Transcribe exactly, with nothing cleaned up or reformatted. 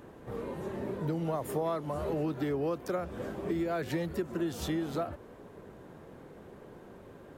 de uma forma ou de outra, e a gente precisa